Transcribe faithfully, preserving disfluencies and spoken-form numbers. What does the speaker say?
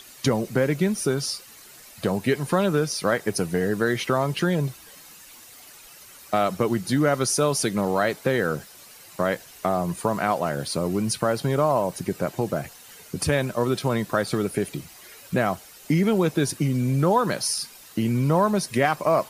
don't bet against this. Don't get in front of this, right? It's a very, very strong trend. Uh, but we do have a sell signal right there, right, um, from Outlier. So it wouldn't surprise me at all to get that pullback. The ten over the twenty, price over the fifty. Now, even with this enormous, enormous gap up